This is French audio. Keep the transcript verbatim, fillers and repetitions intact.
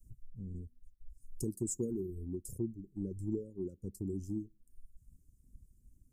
Euh, quel que soit le, le trouble, la douleur ou la pathologie,